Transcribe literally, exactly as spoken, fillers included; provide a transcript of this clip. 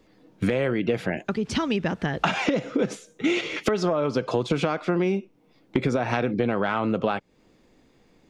Very different. Okay, tell me about that. It was, first of all, it was a culture shock for me because I hadn't been around the Black